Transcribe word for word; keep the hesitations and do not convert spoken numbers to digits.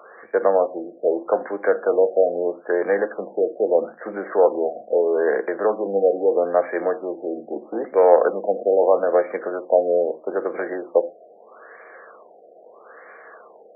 在那么是在 computer, telefon este najlepszym przyjacielem, w cudzysłowie, e, wrogiem numer jeden naszej młodzieży i dzieci. To niekontrolowane właśnie korzystanie z tego, że jest to